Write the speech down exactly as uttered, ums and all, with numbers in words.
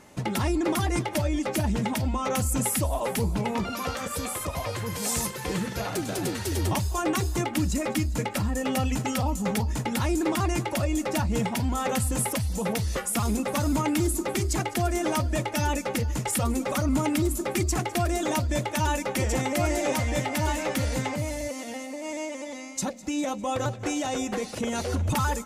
Line मारे कोई चाहे हमारा से सब हो, हमारा से सब हो। अपना के बुझे गीतकार ललित लव हो, लाइन मारे कोई चाहे हमारा से सब हो। शंकर मनीष पीछा करे ला बेकार के, शंकर मनीष पीछा करे ला बेकार के। छतिया बरतिया देखे आँख फाड़